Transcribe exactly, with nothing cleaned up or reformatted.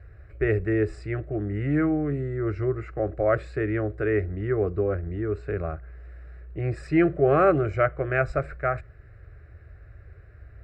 perder cinco mil e os juros compostos seriam três mil ou dois mil, sei lá. Em cinco anos já começa a ficar